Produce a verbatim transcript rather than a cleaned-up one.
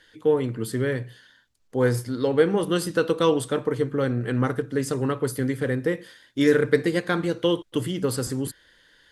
inclusive, pues lo vemos, no sé si te ha tocado buscar, por ejemplo, en, en Marketplace alguna cuestión diferente y de repente ya cambia todo tu feed, o sea, si buscas